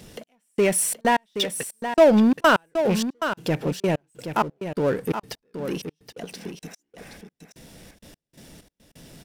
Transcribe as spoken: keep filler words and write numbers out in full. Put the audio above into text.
se slash sommar och kika på deras appar utbud helt fritt.